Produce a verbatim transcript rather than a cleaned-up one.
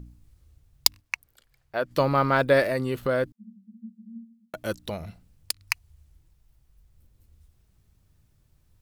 Etɔ̃ mama ɖe enyi ƒe etɔ̃.